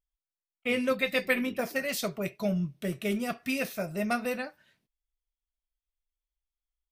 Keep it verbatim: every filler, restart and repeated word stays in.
¿Qué es lo que te permite hacer eso? Pues con pequeñas piezas de madera